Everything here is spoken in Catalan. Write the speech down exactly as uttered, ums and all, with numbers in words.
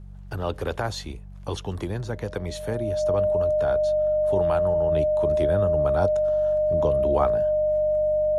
En el Cretaci, els continents d'aquest hemisferi estaven connectats, formant un únic continent anomenat Gondwana.